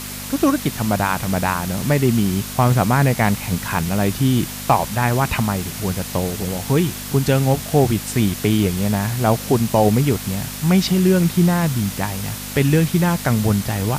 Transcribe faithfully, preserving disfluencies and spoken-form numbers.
ก็ธุรกิจธรรมดาธรรมดาเนอะไม่ได้มีความสามารถในการแข่งขันอะไรที่ตอบได้ว่าทำไมถึงควรจะโตผมบอกเฮ้ยคุณเจองบโควิดสี่ปีอย่างเงี้ยนะแล้วคุณโตไม่หยุดเนี้ยไม่ใช่เรื่องที่น่าดีใจนะเป็นเรื่องที่น่ากังวลใจว่า